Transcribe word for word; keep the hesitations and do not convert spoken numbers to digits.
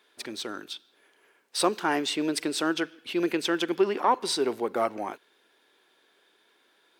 concerns. Sometimes humans concerns are, human concerns are completely opposite of what God wants.